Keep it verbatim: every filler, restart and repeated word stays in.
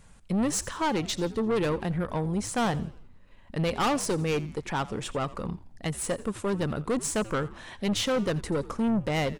In this cottage lived a widow and her only son, and they also made the travelers welcome, and set before them a good supper, and showed them to a clean bed.